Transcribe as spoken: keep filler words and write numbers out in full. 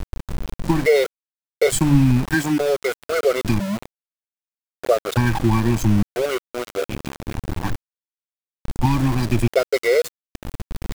Porque es un, es un modo que es muy bonito, ¿no? Cuando sabes jugarlo es un muy, muy bonito de jugar. Por lo gratificante que es